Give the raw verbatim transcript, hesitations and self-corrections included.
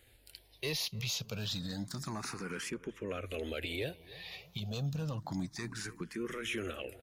És vicepresidenta de la Federació Popular d'Almeria i membre del Comitè Executiu Regional.